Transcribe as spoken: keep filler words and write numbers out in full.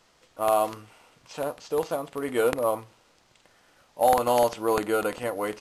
Um, still sounds pretty good. Um, all in all, it's really good. I can't wait